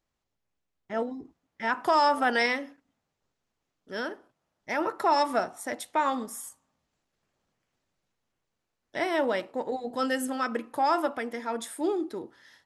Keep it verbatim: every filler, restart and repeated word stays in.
É, um, é a cova, né? Hã? É uma cova, sete palmos. É, ué, co- o- quando eles vão abrir cova para enterrar o defunto,